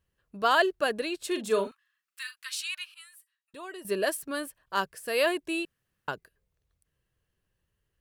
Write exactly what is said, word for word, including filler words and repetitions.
بال پدری چھُ جۆم تہٕ کٔشیٖر ہٕنٛز ڈوڈٕ ضِلعس منٛز اکھ سَیٲحتی علاقہٕ۔